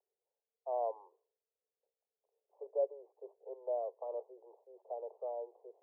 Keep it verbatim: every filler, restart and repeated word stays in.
Um, so Debbie's just in the final season. She's kind of trying to